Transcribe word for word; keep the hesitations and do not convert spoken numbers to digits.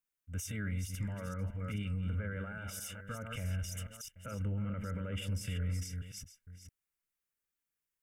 the series tomorrow being the very last broadcast of the Woman of Revelation series.